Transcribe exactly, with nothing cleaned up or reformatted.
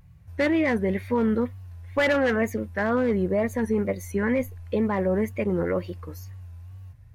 Pérdidas del fondo fueron el resultado de diversas inversiones en valores tecnológicos.